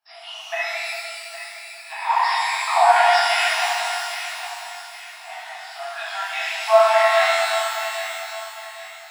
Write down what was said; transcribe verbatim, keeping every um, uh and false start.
Frustrated.